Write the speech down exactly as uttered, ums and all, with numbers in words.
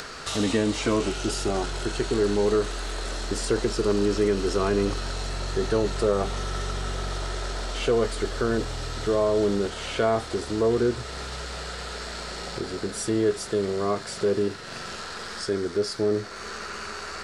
and again show that this uh, particular motor, the circuits that I'm using and designing, they don't uh, show extra current draw when the shaft is loaded. As you can see, it's staying rock steady. Same with this one.